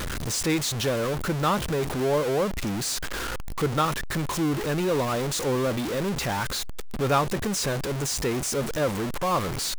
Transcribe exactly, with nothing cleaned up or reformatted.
The States General could not make war or peace, could not conclude any alliance or levy any tax, without the consent of the states of every province.